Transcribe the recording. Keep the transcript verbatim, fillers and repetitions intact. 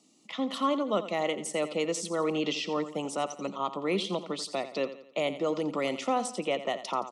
can kind of look at it and say, okay, this is where we need to shore things up from an operational perspective and building brand trust to get that top